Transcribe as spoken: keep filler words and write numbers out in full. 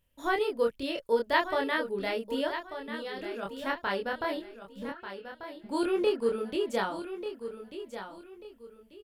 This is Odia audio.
ମୁହଁରେ ଗୋଟିଏ ଓଦାକନା ଗୁଡ଼ାଇ ଦିଅ, ନିଆଁରୁ ରକ୍ଷା ପାଇବା ପାଇଁ ଗୁରୁଣ୍ଡି ଗୁରୁଣ୍ଡି ଯାଅ।